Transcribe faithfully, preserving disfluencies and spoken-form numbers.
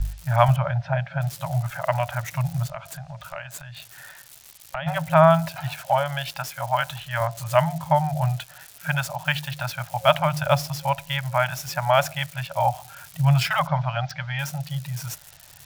Wir haben so ein Zeitfenster ungefähr anderthalb Stunden bis achtzehn Uhr dreißig eingeplant. Ich freue mich, dass wir heute hier zusammenkommen und finde es auch richtig, dass wir Frau Berthold zuerst das Wort geben, weil es ist ja maßgeblich auch die Bundesschülerkonferenz gewesen, die dieses